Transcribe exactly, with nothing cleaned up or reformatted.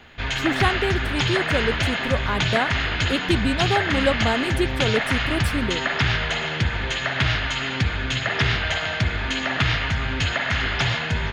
সুশান্তের তৃতীয় চলচ্চিত্র আড্ডা একটি বিনোদনমূলক বাণিজ্যিক চলচ্চিত্র ছিল।